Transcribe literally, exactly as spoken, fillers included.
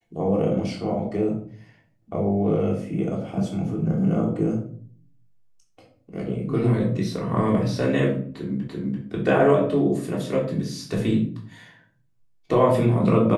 لو ورايا مشروع وكده، او في ابحاث المفروض نعملها وكده. يعني كل الحاجات دي الصراحة بحسها ان هي بت... بت... بت- بتضيع الوقت وفي نفس الوقت بتستفيد. طبعا في محاضرات بقى